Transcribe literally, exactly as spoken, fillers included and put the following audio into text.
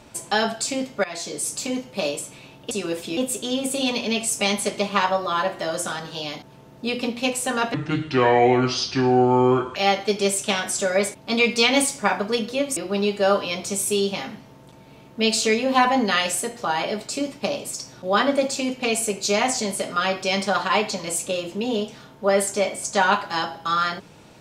of toothbrushes, toothpaste. You a few. It's easy and inexpensive to have a lot of those on hand. You can pick some up at the dollar store, at the discount stores, and your dentist probably gives you when you go in to see him. Make sure you have a nice supply of toothpaste. One of the toothpaste suggestions that my dental hygienist gave me was to stock up on